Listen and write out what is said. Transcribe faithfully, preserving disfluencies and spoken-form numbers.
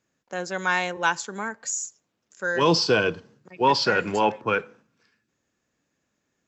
those are my last remarks. For well said. Well said and well put.